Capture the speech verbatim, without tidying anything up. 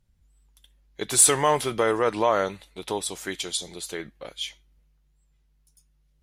It is surmounted by a red lion that also features on the state badge.